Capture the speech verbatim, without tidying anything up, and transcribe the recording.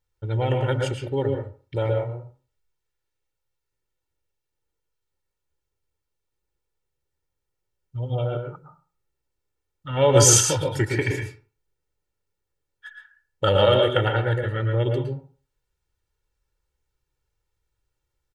يا جماعة أنا ما بحبش الكورة ده. اه آه، بالظبط كده. طب هقول لك على حاجة كمان برضو.